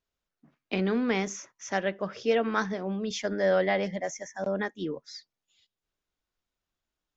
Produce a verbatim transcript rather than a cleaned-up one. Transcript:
En un mes se recogieron más de un millón de dólares gracias a donativos.